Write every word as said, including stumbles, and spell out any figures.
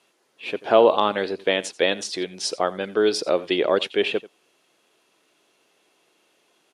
Chappell Honors Advanced Band students are members of the Archbishop